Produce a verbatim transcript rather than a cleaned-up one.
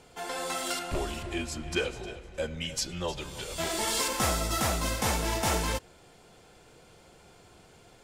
Morty is a devil and meets another devil.